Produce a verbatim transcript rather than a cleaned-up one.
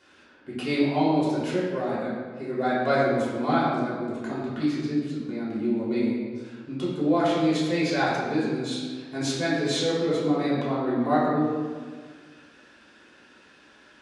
became almost a trick rider. He could ride bicycles for miles that would have come to pieces instantly on the U L E, and took to washing his face after business, and spent his surplus money upon remarkable